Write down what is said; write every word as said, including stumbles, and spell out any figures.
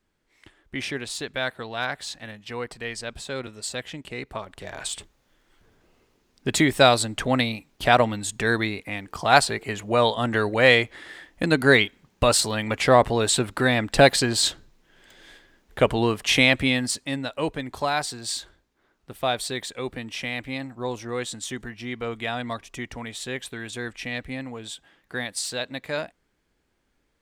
Be sure to sit back, relax, and enjoy today's episode of the Section K Podcast. The two thousand twenty Cattlemen's Derby and Classic is well underway in the great, bustling metropolis of Graham, Texas. A couple of champions in the open classes. The five six Open champion, Rolls-Royce and Super G Bo Gallion, marked to two twenty-six. The reserve champion was Grant Setnica.